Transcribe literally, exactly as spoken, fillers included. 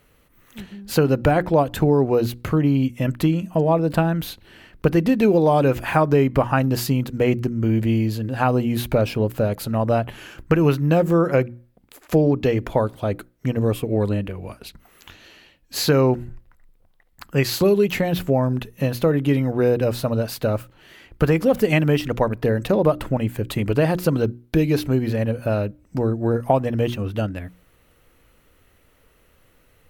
Mm-hmm. So the backlot tour was pretty empty a lot of the times. But they did do a lot of how they behind the scenes made the movies and how they use special effects and all that. But it was never a full day park like Universal Orlando was. So they slowly transformed and started getting rid of some of that stuff. But they left the animation department there until about twenty fifteen. But they had some of the biggest movies uh, where, where all the animation was done there.